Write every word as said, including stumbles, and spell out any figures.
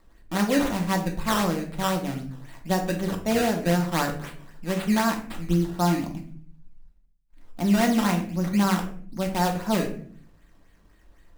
I wish I had the power to tell them that the despair of their hearts was not to be final, and their night was not without hope.